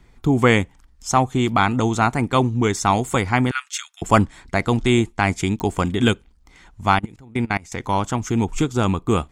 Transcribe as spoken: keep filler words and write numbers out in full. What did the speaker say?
Thu về sau khi bán đấu giá thành công mười sáu phẩy hai mươi lăm triệu cổ phần tại công ty Tài chính Cổ phần Điện lực. Và những thông tin này sẽ có trong chuyên mục Trước giờ mở cửa.